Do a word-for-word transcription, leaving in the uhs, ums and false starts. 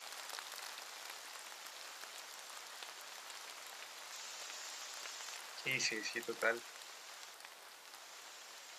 Sí, sí, sí, total.